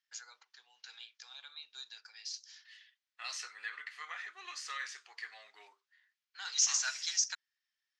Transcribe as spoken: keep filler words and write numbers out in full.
jogar Pokémon também, então era meio doido da cabeça. Nossa, eu me lembro que foi uma revolução esse Pokémon Go. Não, e você sabe que eles